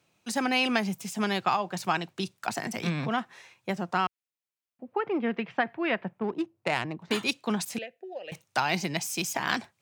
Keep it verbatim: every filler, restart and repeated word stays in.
semmoinen ilmeisesti semmoinen, joka aukesi vaan niin pikkasen se ikkuna. Mm. Ja tota, kuitenkin jotenkin sai pujotettua itseään niin siitä ikkunasta silleen puolittain sinne sisään.